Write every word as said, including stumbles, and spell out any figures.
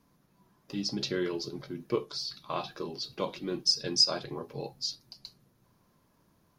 These materials include books, articles, documents, and sighting reports.